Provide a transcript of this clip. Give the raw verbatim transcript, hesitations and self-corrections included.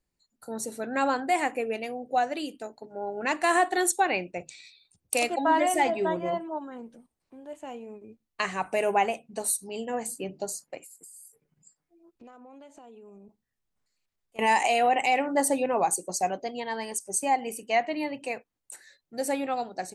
como si fuera una bandeja que viene en un cuadrito, como una caja transparente, que es Ok, como un ¿cuál es el detalle del desayuno. momento? Un desayuno. Ajá, pero vale dos mil novecientos pesos. Dame un desayuno. Era, era, era un desayuno básico, o sea, no tenía nada en especial, ni siquiera tenía de que un desayuno como tal,